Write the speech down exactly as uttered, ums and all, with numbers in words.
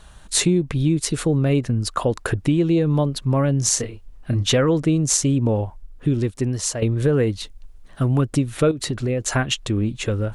two beautiful maidens called Cordelia Montmorency and Geraldine Seymour, who lived in the same village and were devotedly attached to each other.